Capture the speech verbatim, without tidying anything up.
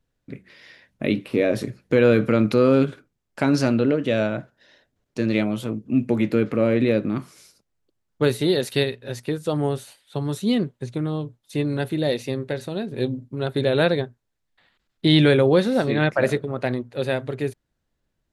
Ahí qué hace. Pero de pronto, cansándolo, ya tendríamos un un poquito de probabilidad, ¿no? Pues sí, es que, es que somos, somos cien. Es que uno, cien una fila de cien personas, es una fila larga. Y lo de los huesos a mí no Sí, me parece claro. como tan, in- o sea, porque